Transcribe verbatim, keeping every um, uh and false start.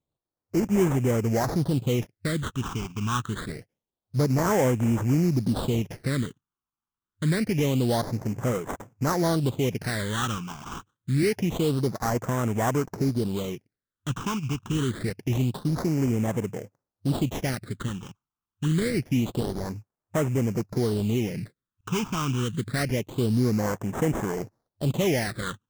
Eight years ago, the Washington Post pledged to save democracy, but now argues we need to be saved from it. A month ago in the Washington Post, not long before the Colorado mob, neoconservative icon Robert Kagan wrote, "A Trump dictatorship is increasingly inevitable. We should stop pretending." And Mary Hughes Kagan, husband of Victoria Nuland, co-founder of the Project for a New American Century, and co-author